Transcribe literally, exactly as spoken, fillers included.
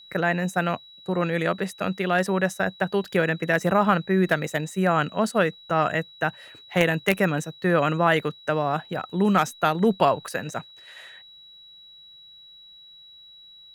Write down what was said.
Mykkäläinen sanoi Turun yliopiston tilaisuudessa, että tutkijoiden pitäisi rahan pyytämisen sijaan osoittaa, että heidän tekemänsä työ on vaikuttavaa ja lunastaa lupauksensa.